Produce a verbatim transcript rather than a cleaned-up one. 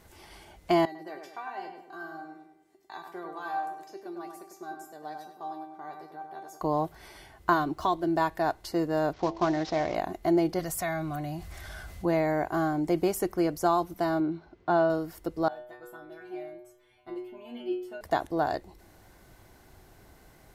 And their tribe, um, after a while, it took them like six months, their lives were falling apart, they dropped out of school, um, called them back up to the Four Corners area, and they did a ceremony where um, they basically absolved them of the blood that was on their hands, and the community took that blood